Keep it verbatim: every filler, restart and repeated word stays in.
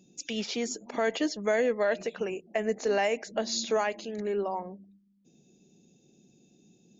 This species perches very vertically and its legs are strikingly long.